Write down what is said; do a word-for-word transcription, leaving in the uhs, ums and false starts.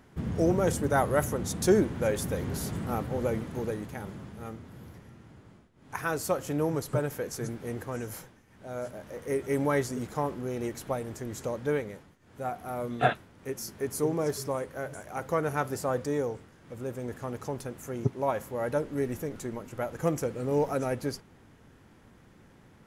almost without reference to those things, um, although, although you can, um, has such enormous benefits in, in kind of uh, in, in ways that you can't really explain until you start doing it. That um, it's it's almost like uh, I kind of have this ideal of living a kind of content-free life where I don't really think too much about the content and all, and I just